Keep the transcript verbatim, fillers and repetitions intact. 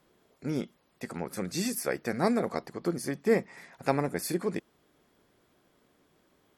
にっていうかもうその事実は一体何なのかってことについて頭の中にすり込んで